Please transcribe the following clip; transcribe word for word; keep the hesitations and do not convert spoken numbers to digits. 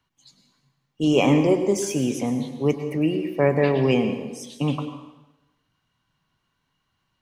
He ended the season with three further wins, including